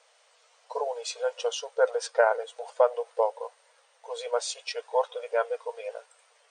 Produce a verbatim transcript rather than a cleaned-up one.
Cruni si lanciò su per le scale, sbuffando un poco, così massiccio e corto di gambe com'era.